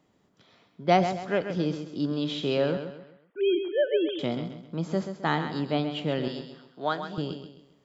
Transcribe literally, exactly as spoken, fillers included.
Despite his initial, Missus Tan eventually won his